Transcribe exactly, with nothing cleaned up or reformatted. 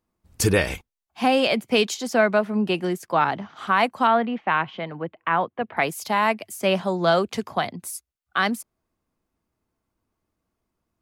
today. Hey, it's Paige DeSorbo from Giggly Squad. High quality fashion without the price tag. Say hello to Quince. I'm